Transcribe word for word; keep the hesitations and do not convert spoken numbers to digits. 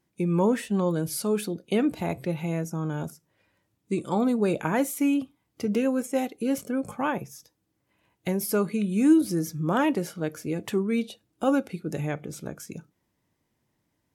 emotional and social impact it has on us, the only way I see to deal with that is through Christ. And so he uses my dyslexia to reach other people that have dyslexia.